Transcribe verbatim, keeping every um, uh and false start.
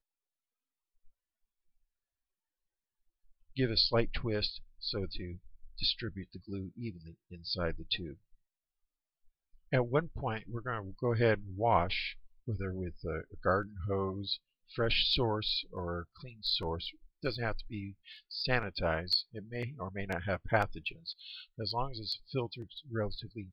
Give a slight twist so to distribute the glue evenly inside the tube. At one point, we're going to go ahead and wash, whether with a garden hose, fresh source, or clean source. It doesn't have to be sanitized. It may or may not have pathogens. As long as it's filtered relatively